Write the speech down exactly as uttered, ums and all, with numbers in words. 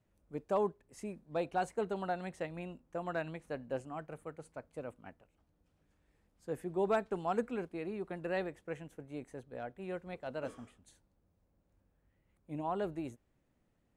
without, see, by classical thermodynamics I mean thermodynamics that does not refer to structure of matter. So if you go back to molecular theory, you can derive expressions for G X S by R T, you have to make other assumptions. In all of these